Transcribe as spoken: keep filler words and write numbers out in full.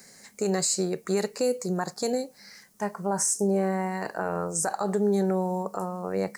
ty naší pírky, ty Martiny, tak vlastně za odměnu, jak